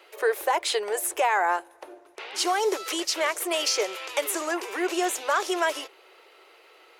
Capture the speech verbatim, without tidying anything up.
Perfection Mascara. Join the Beach Max Nation and salute Rubio's Mahi Mahi